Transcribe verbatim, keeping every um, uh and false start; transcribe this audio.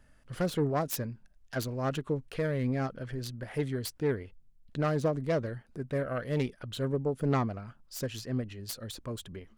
Professor Watson, as a logical carrying out of his behaviorist theory, denies altogether that there are any observable phenomena such as images are supposed to be.